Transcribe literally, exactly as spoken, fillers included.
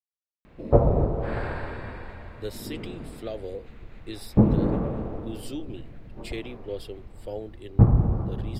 The city flower is the Uzumi cherry blossom found in the recent